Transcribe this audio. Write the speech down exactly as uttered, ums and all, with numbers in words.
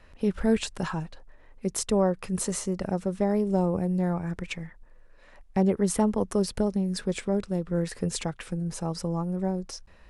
He approached the hut. Its door consisted of a very low and narrow aperture, and it resembled those buildings which road laborers construct for themselves along the roads.